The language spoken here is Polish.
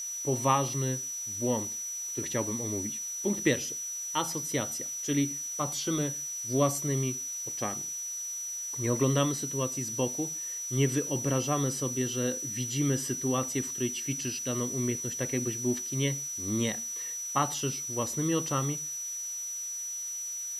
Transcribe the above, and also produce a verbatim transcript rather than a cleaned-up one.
poważny błąd, który chciałbym omówić. Punkt pierwszy. Asocjacja, czyli patrzymy własnymi oczami. Nie oglądamy sytuacji z boku, nie wyobrażamy sobie, że widzimy sytuację, w której ćwiczysz daną umiejętność tak, jakbyś był w kinie. Nie. Patrzysz własnymi oczami,